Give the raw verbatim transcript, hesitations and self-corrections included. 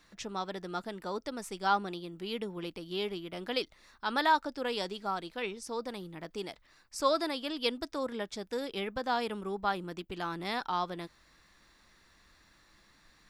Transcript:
மற்றும் அவரது மகன் கௌதம சிகாமணியின் வீடு உள்ளிட்ட ஏழு இடங்களில் அமலாக்கத்துறை அதிகாரிகள் சோதனை நடத்தினர். சோதனையில் எண்பத்தோரு லட்சத்து எழுபதாயிரம் ரூபாய் மதிப்பிலான ஆவண